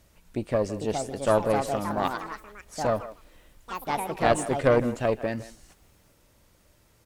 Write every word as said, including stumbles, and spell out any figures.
because it just it's all based on luck. So that's the code you type in.